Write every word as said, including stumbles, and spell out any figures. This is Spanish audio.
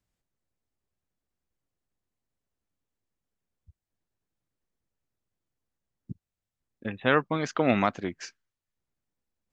El Cyberpunk es como Matrix.